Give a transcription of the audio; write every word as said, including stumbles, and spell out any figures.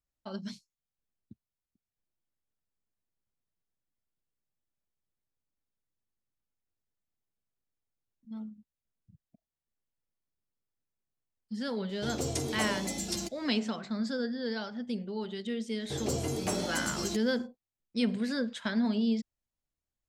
好的吧？嗯，可是我觉得，哎呀，欧美小城市的日料，它顶多我觉得就是些寿司吧，我觉得也不是传统意义。